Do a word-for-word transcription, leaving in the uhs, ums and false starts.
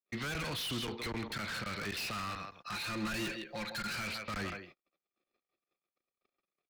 Nifer o swyddogion carchar eu lladd a rhannau o'r carchardai.